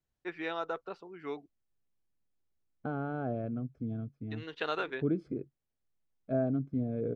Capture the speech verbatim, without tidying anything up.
T V é uma adaptação do jogo. Ah, é, não tinha, não E tinha. não tinha nada a ver. Por isso que. É, não tinha.